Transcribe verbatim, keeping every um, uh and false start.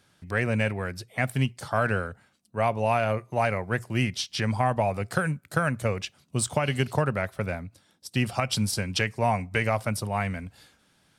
Braylon Edwards, Anthony Carter, Rob Lido, Rick Leach, Jim Harbaugh, the current current coach, was quite a good quarterback for them. Steve Hutchinson, Jake Long, big offensive lineman.